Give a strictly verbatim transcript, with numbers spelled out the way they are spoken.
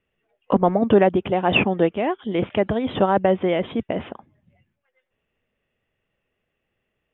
Au moment de la déclaration de guerre, l'escadrille sera basée à Sipès.